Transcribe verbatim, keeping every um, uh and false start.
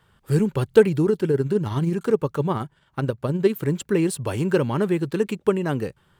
வெறும் பத்து அடி தூரத்துல இருந்து நான் இருக்குற பக்கமா அந்த பந்தை ஃபிரெஞ்ச் பிளேயர்ஸ் பயங்கரமான வேகத்துல கிக் பண்ணினாங்க.